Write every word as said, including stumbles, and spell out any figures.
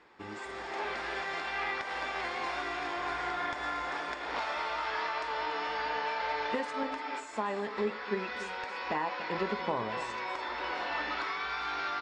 This one silently creeps back into the forest.